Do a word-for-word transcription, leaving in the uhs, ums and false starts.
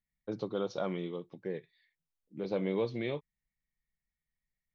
esto que los amigos, porque los amigos míos